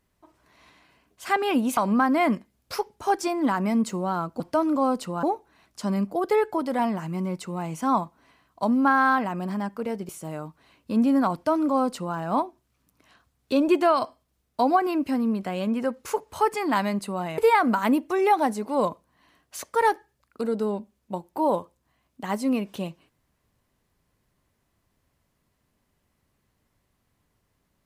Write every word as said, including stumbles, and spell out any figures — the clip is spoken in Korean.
삼일이사 엄마는 푹 퍼진 라면 좋아하고 어떤 거 좋아하고 저는 꼬들꼬들한 라면을 좋아해서 엄마 라면 하나 끓여드렸어요. 옌디는 어떤 거 좋아요? 옌디도 어머님 편입니다. 옌디도 푹 퍼진 라면 좋아해요. 최대한 많이 불려가지고 숟가락으로도 먹고 나중에 이렇게